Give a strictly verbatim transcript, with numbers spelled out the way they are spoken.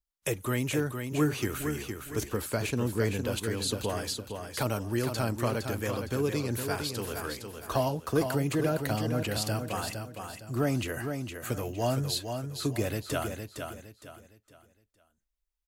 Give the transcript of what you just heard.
At Grainger, At Grainger, we're here for we're you here for with you. professional-grade industrial, industrial supplies. supplies. Count on real-time product real availability, availability and fast delivery. Fast delivery. Call, click Grainger dot com or just stop by. Grainger, for the ones who get it done.